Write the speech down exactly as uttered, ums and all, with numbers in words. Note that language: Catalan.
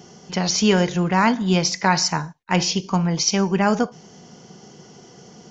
La vegetació és rural i escassa, així com el seu grau d'ocupació.